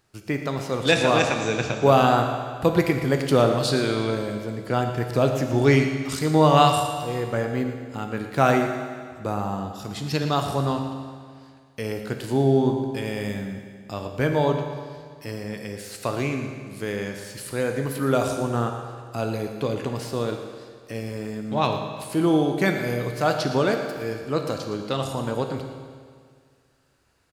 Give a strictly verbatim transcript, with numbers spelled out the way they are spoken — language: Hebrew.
זה איתם עשו על השבוע. לך, לך, זה לך. הוא ה-public intellectual, מה שזה נקרא אינטלקטואל ציבורי, הכי מוערך בימין האמריקאי ב-חמישים שנים האחרונות. כתבו הרבה מאוד ספרים וספרי ילדים אפילו לאחרונה על תומאס סואל. וואו. אפילו, כן, הוצאת שיבולת, לא הוצאת שיבולת, יותר נכון, רותם